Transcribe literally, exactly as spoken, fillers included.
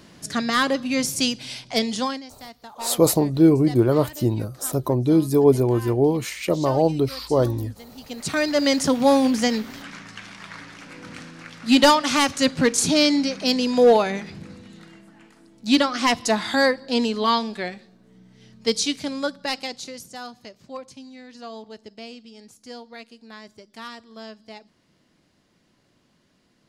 soixante-deux rue de Lamartine, cinquante-deux zéro zéro zéro Chamarandes-Choigne. You don't have to pretend anymore. You don't have to hurt any longer. That you can look back at yourself at fourteen years old with a baby and still recognize that God loved that